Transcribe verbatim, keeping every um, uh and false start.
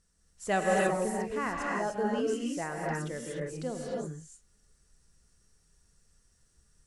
Several seconds passed without the least sound disturbing the stillness.